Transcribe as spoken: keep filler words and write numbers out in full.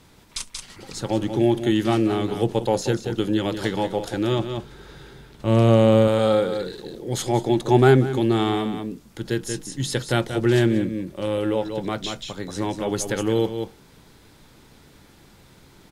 On s'est rendu compte que Ivan a un gros potentiel pour devenir un très grand entraîneur. Euh, on se rend compte quand même qu'on a peut-être eu certains problèmes euh, lors de matchs, par exemple à Westerlo.